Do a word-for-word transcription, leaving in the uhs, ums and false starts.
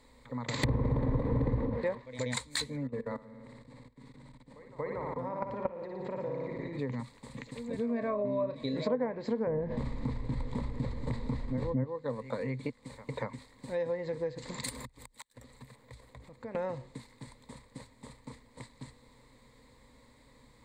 क्या बढ़िया कुछ नहीं देगा कोई ना वहां पत्थर पर जो ऊपर लीजिएगा जो मेरा वो दूसरा का है दूसरा का है मेरे को मेरे को क्या पता एक ही था ए हो नहीं सकता ऐसे तो पक्का ना